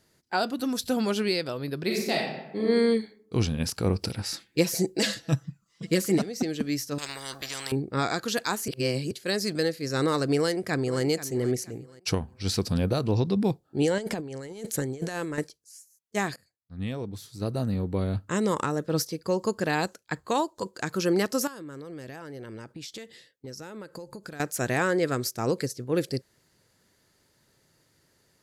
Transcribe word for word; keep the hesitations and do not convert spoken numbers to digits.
Ale potom už toho môže byť aj veľmi dobrý vzťah. Mm. Už je neskoro teraz. Ja si, ja si nemyslím, že by z toho mohol byť oný. A akože asi je. Hit Friends with Benefits, áno, ale milenka, milenec si nemyslím. Čo? Že sa to nedá dlhodobo? Milenka, milenec sa nedá mať vzťah. No nie, lebo sú zadaní obaja. Áno, ale proste koľkokrát a koľko, akože mňa to zaujíma, no reálne nám napíšte, mňa zaujíma, koľkokrát sa reálne vám stalo, keď ste boli v tej